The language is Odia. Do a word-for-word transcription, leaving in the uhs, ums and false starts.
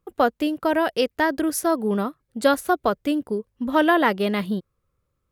ପତିଙ୍କର ଏତାଦୃଶ ଗୁଣ, ଯଶପତିଙ୍କୁ ଭଲ ଲାଗେ ନାହିଁ ।